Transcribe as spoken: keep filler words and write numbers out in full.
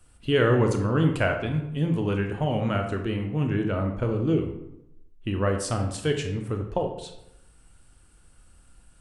Here was a Marine captain invalided home after being wounded on Peleliu. He writes science fiction for the pulps.